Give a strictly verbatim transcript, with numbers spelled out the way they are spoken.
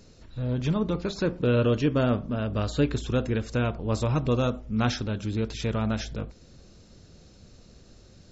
جناب دکتر صاحب، راجع به بحثایی که صورت گرفته وضاحت داده نشده، جزئیاتش ارائه نشده.